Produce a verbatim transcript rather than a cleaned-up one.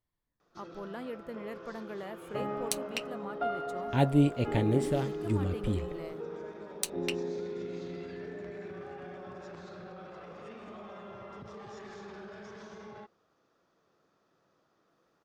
அப்போல்லாம் எடுத்த நிழற்படங்களை ஃப்ரேம் போட்டு வீட்ல மாட்டி வச்சோம். hadi e kanisa Jumapili.